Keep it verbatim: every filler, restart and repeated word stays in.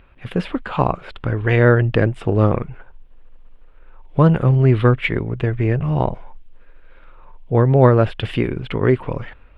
If this were caused by rare and dense alone, one only virtue would there be in all, or more or less diffused or equally.